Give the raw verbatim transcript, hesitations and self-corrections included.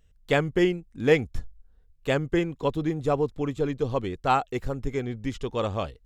campaign length campaign কতদিন যাবৎ পরিচালিত হবে তা এখান থেকে নির্দিষ্ট করা হয়